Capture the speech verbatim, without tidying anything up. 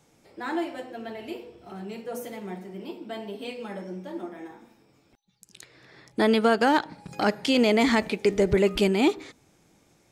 ನಾನು ಇವತ್ತು ನಮ್ಮ ಮನೆಯಲ್ಲಿ ನೀರ್ದೋಸೆನೇ ಮಾಡ್ತಿದ್ದೀನಿ. ಬನ್ನಿ ಹೇಗೆ ಮಾಡೋದು ಅಂತ ನೋಡೋಣ. ನಾನಿವಾಗ ಅಕ್ಕಿ ನೆನೆ ಹಾಕಿಟ್ಟಿದ್ದೆ ಬೆಳಗ್ಗೆನೆ.